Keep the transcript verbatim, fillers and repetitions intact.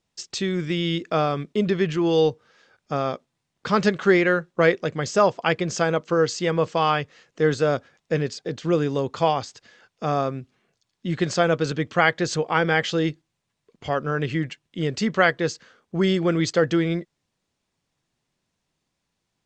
to the um, individual uh, content creator, right? Like myself, I can sign up for a C M F I. There's a, and it's, it's really low cost. Um, you can sign up as a big practice. So I'm actually a partner in a huge E N T practice. We, when we start doing